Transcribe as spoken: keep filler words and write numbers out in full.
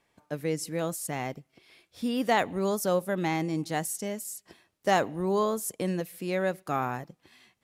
of Israel said, "He that rules over men in justice, that rules in the fear of God,